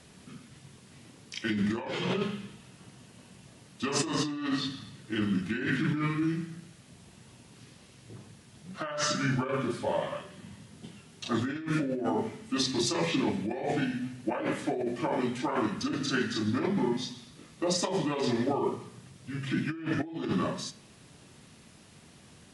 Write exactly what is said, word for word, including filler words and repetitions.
in government, just as it is in the gay community, has to be rectified. And therefore, this perception of wealthy white folk coming trying to dictate to members, that stuff doesn't work. You, can, you ain't bullying us.